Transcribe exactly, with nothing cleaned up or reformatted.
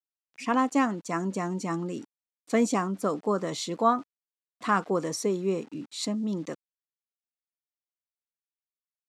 沙拉酱讲讲讲里，分享走过的时光，踏过的岁月与生命的